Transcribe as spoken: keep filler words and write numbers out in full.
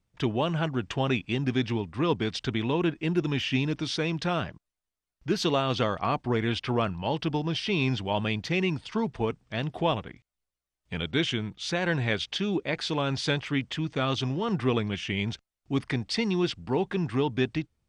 to one hundred twenty individual drill bits to be loaded into the machine at the same time. This allows our operators to run multiple machines while maintaining throughput and quality. In addition, Saturn has two Exelon Century two thousand one drilling machines with continuous broken drill bit detection.